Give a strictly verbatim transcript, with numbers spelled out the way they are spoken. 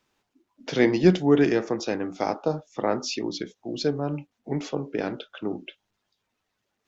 Trainiert wurde er von seinem Vater Franz Josef Busemann und von Bernd Knuth.